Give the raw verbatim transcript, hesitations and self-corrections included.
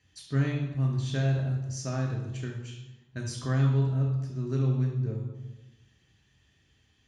sprang upon the shed at the side of the church, and scrambled up to the little window.